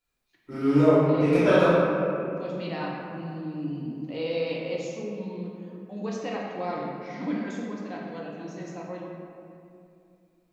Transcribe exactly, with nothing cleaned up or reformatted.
No, ¿de qué trata? Pues mira, mm, eh, es un un western actual. Bueno, no es un western actual, al final se desarrolla